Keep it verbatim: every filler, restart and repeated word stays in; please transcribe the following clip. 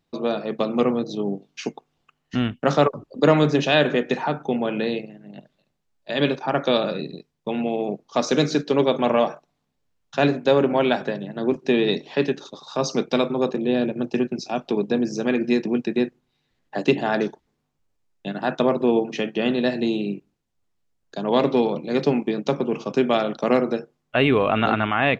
بقى هيبقى البيراميدز وشكرا. امم. في الاخر بيراميدز مش عارف هي بتتحكم ولا ايه يعني، عملت حركه، هم خاسرين ست نقط مره واحده، خلت الدوري مولع تاني. انا قلت حته خصم الثلاث نقط اللي هي لما انت جيت انسحبت قدام الزمالك ديت، قلت ديت هتنهي عليكم يعني. حتى برضو مشجعين الاهلي كانوا برضو لقيتهم بينتقدوا الخطيب على القرار ده. ايوه، انا انا معاك.